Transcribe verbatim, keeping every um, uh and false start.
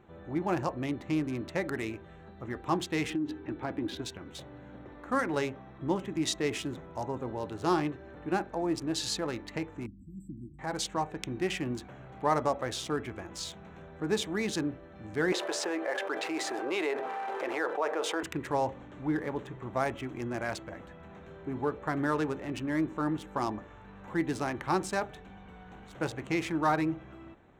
We want to help maintain the integrity of your pump stations and piping systems. Currently, most of these stations, although they're well designed, do not always necessarily take the catastrophic conditions brought about by surge events. For this reason, very specific expertise is needed, and here at Bleiko Surge Control, we are able to provide you in that aspect. We work primarily with engineering firms from pre-designed concept, specification writing,